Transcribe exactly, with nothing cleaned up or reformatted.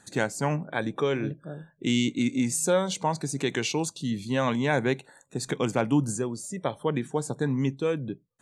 éducation à l'école. Et, et, et ça, je pense que c'est quelque chose qui vient en lien avec qu'est-ce que Osvaldo disait aussi. Parfois, des fois, certaines méthodes